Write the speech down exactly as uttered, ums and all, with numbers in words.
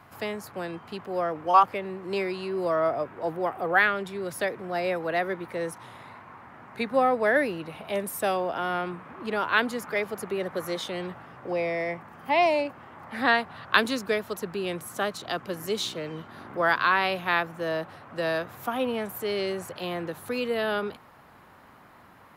offense when people are walking near you or, or, or around you a certain way or whatever, because people are worried. And so, um, you know, I'm just grateful to be in a position where, hey, hi, I'm just grateful to be in such a position where I have the, the finances and the freedom